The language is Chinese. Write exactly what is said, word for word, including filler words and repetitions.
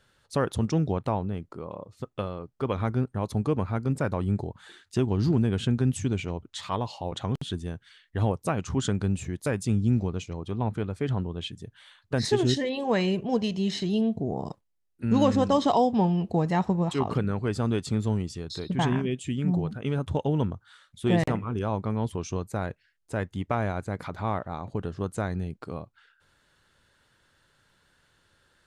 ，sorry， 从中国到那个呃哥本哈根，然后从哥本哈根再到英国，结果入那个申根区的时候查了好长时间，然后我再出申根区再进英国的时候就浪费了非常多的时间。但其实是不是因为目的地是英国？如果说都是欧盟国家会不会好、嗯、就可能会相对轻松一些。对，是就是因为去英国、嗯、它因为它脱欧了嘛，所以像马里奥刚刚所说在在迪拜啊，在卡塔尔啊，或者说在那个